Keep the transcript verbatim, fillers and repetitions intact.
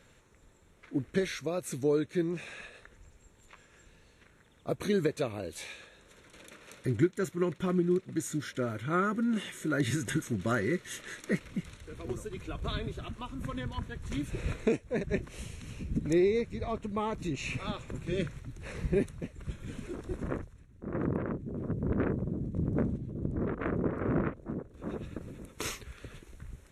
und pechschwarze Wolken. Aprilwetter halt. Ein Glück, dass wir noch ein paar Minuten bis zum Start haben. Vielleicht ist es dann vorbei. Man musste die Klappe eigentlich abmachen von dem Objektiv? Nee, geht automatisch. Ach, okay.